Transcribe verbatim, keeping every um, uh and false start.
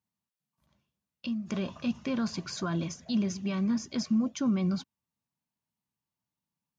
Entre heterosexuales y lesbianas es mucho menos.